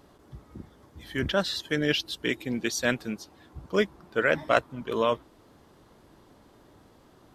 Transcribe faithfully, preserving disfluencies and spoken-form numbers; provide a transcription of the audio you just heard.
If you just finished speaking this sentence, click the red button below.